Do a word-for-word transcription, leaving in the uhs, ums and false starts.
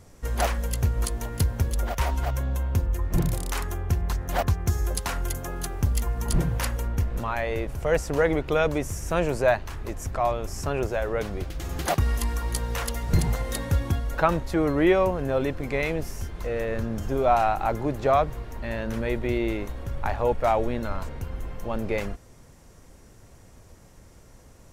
My first rugby club is San Jose. It's called San Jose Rugby. Come to Rio in the Olympic Games and do a, a good job, and maybe I hope I win a, one game.